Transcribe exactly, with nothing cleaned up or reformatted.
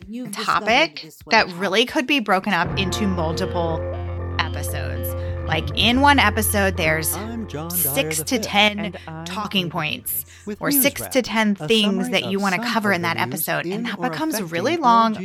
You've topic that really could be broken up into multiple episodes. Like in one episode, there's six to ten talking points or six to ten things that you want to cover in that episode. And that becomes really long,